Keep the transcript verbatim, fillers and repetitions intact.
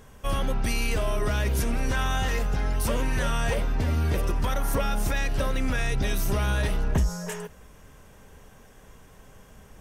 I'ma be alright tonight, tonight. If the butterfly effect only made this right.